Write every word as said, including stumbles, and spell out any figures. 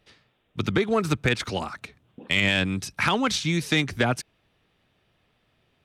But the big one's the pitch clock. And how much do you think that's